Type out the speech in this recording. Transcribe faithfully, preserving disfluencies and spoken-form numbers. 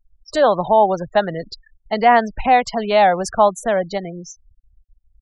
Still, the hall was effeminate, and Anne's père Tellier was called Sarah Jennings.